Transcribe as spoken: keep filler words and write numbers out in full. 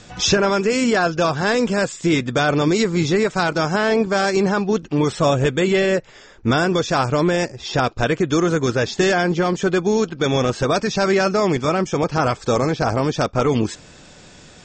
شنونده یلداهنگ هستید، برنامه ویژه فرداهنگ، و این هم بود مصاحبه من با شهرام شب‌پره که دو روز گذشته انجام شده بود به مناسبت شب یلدا. امیدوارم شما طرفداران شهرام شب‌پره و موسیقی